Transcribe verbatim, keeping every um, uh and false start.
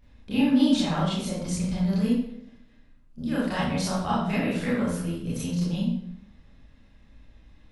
"Dear me, child," she said discontentedly, "you have gotten yourself up very frivolously, it seems to me."